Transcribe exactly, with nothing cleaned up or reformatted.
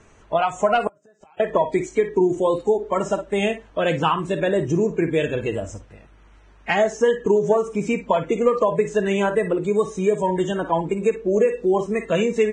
और आप फटाफट से सारे टॉपिक्स के ट्रू फॉल्स को पढ़ सकते हैं और एग्जाम से पहले जरूर प्रिपेयर करके जा सकते हैं। ऐसे ट्रू फॉल्स किसी पर्टिकुलर टॉपिक से नहीं आते, बल्कि वो सीए फाउंडेशन अकाउंटिंग के पूरे कोर्स में कहीं से